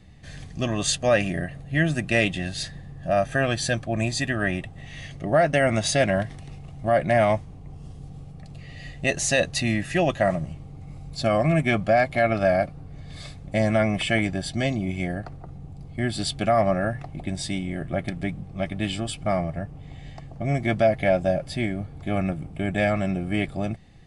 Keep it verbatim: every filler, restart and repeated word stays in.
little display here. Here's the gauges, uh, fairly simple and easy to read, but right there in the center right now it's set to fuel economy. So I'm going to go back out of that and I'm going to show you this menu here. Here's the speedometer. You can see you're like a big like a digital speedometer. I'm going to go back out of that too, go into go down into vehicle info.